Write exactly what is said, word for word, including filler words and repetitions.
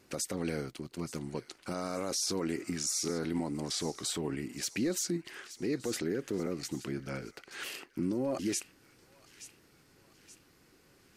оставляют вот в этом вот рассоле из лимонного сока, соли и специй, и после этого радостно поедают. Но есть